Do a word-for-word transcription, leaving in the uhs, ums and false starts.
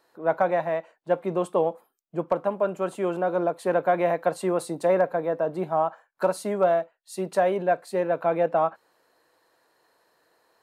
रखा गया है। जबकि दोस्तों जो प्रथम पंचवर्षीय योजना का लक्ष्य रखा गया है कृषि व सिंचाई रखा गया था। जी हाँ, कृषि व सिंचाई लक्ष्य रखा गया था।